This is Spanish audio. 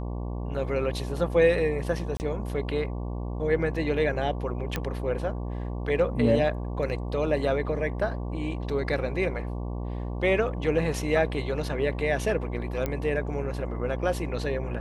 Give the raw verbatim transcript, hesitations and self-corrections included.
No, pero lo chistoso fue en esta situación fue que obviamente yo le ganaba por mucho por fuerza, pero Ya. ella conectó la llave correcta y tuve que rendirme. Pero yo les decía que yo no sabía qué hacer, porque literalmente era como nuestra primera clase y no sabíamos la